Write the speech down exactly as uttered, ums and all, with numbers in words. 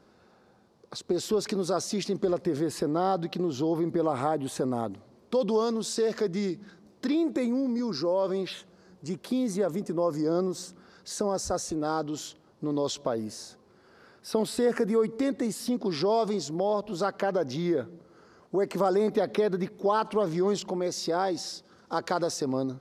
as pessoas que nos assistem pela T V Senado e que nos ouvem pela Rádio Senado. Todo ano, cerca de trinta e um mil jovens de quinze a vinte e nove anos são assassinados no nosso país. São cerca de oitenta e cinco jovens mortos a cada dia, o equivalente à queda de quatro aviões comerciais a cada semana.